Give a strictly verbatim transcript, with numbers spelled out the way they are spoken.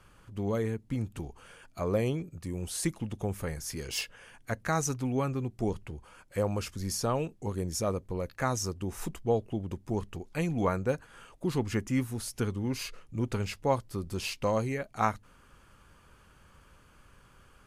do Eia Pinto, além de um ciclo de conferências. A Casa de Luanda, no Porto, é uma exposição organizada pela Casa do Futebol Clube do Porto, em Luanda, cujo objetivo se traduz no transporte de história, arte